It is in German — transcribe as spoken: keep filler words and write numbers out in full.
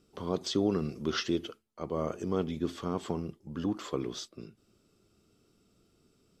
Operationen besteht aber immer die Gefahr von Blutverlusten.